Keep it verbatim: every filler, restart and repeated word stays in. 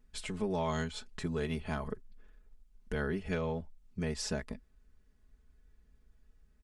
Mister Villars to Lady Howard. Berry Hill, May second.